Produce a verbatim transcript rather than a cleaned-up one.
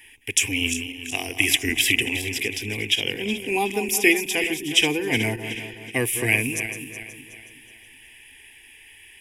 between uh, these groups who don't always get to know each other. And a lot of them stayed in touch with each other and are, are friends.